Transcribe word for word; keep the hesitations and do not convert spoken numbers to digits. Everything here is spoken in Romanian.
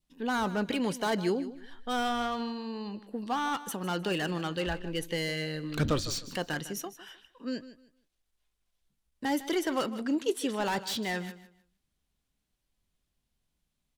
La, în primul stadiu, um, cumva, sau în al doilea, nu în al doilea când este catarsis. catarsisul, trebuie să vă gândiți-vă la cine